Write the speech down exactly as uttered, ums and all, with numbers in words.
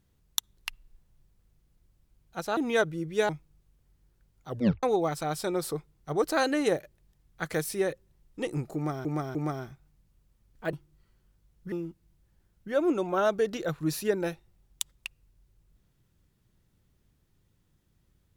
Asase nua biribiara. Abotan wɔ asase no so. Abotan no yɛ akɛseɛ ne nkumaa nkumaa. Wiem nnomaa bɛdi ahurisie nnɛ.